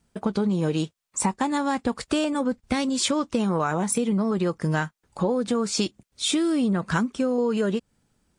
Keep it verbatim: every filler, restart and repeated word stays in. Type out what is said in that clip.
ことにより、魚は特定の物体に焦点を合わせる能力が向上し、周囲の環境をより